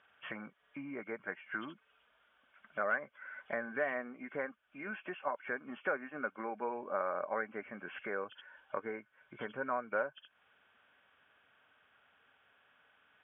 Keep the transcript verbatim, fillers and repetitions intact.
saying E against extrude. All right, and then you can use this option instead of using the global uh, orientation to scale. Okay, you can turn on the